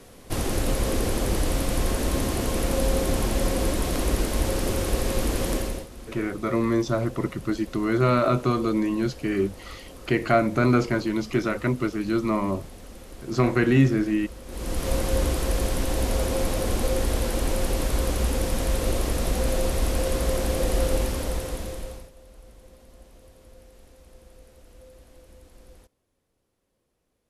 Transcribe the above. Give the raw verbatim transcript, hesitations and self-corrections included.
Querer dar un mensaje, porque pues si tú ves a, a todos los niños que, que cantan las canciones que sacan, pues ellos no son felices y